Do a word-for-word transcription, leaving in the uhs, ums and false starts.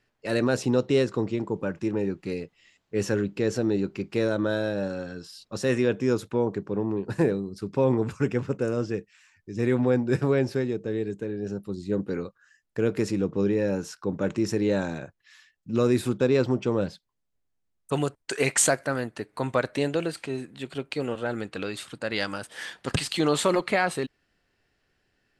Y además, si no tienes con quién compartir, medio que esa riqueza, medio que queda más, o sea, es divertido, supongo que por un, supongo, porque puta, no sé, sería un buen, buen sueño también estar en esa posición, pero creo que si lo podrías compartir sería, lo disfrutarías mucho más. Como t- exactamente, compartiéndolo es que yo creo que uno realmente lo disfrutaría más, porque es que uno solo que hace